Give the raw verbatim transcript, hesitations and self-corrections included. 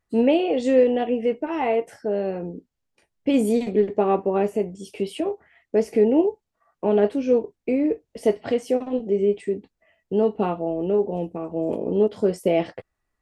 Mais je n'arrivais pas à être euh, paisible par rapport à cette discussion parce que nous, on a toujours eu cette pression des études. Nos parents, nos grands-parents, notre cercle.